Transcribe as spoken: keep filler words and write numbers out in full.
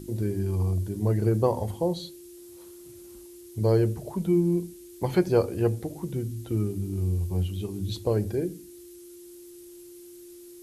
des, euh, des Maghrébins en France, bah, il y a beaucoup de... En fait, il y a, il y a beaucoup de, de, de- ouais, je veux dire, de disparités.